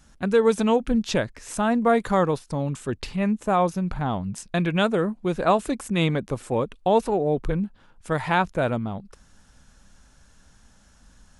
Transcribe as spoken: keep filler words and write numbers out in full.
and there was an open cheque signed by Cardlestone for ten thousand pounds, and another with Elphick's name at the foot, also open, for half that amount.